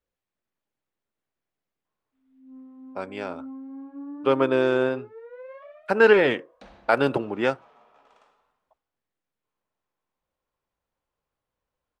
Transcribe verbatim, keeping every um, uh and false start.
아니야. 그러면은 하늘을 나는 동물이야?